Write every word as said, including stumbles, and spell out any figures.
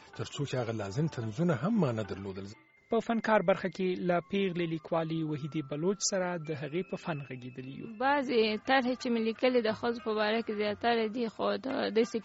ترڅو چې هغه لازم طنزونه هم مانه درلودل. په فنکار برخه کې له پیغلې لیکوالې وحیدې بلوچ سره د هغې په فن غږېدلي یو. بعضې طرحې چې مې لیکلې د ښځو په باره کې زیاتره دي، خو داسې